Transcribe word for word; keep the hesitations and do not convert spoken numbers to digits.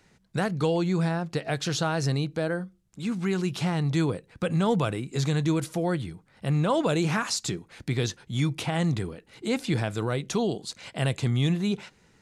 That goal you have to exercise and eat better, you really can do it, but nobody is going to do it for you. And nobody has to, because you can do it if you have the right tools and a community